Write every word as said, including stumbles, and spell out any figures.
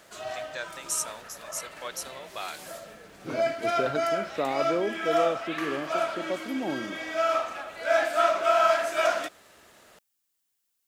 Tem que ter atenção, senão você pode ser roubado. Você é responsável pela segurança do seu patrimônio.